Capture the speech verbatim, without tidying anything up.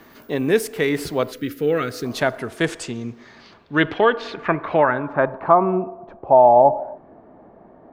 In this case, what's before us in chapter fifteen, reports from Corinth had come to Paul